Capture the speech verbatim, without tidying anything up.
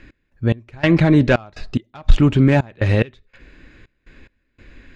Wenn kein Kandidat die absolute Mehrheit erhält,